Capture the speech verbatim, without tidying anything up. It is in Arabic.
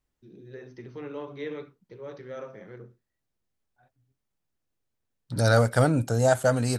التليفون اللي هو في جيبك دلوقتي بيعرف يعمله. ده لو كمان انت يعرف يعمل ايه